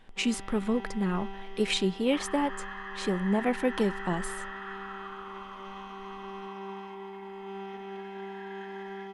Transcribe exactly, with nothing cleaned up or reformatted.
She's provoked now. If she hears that, she'll never forgive us.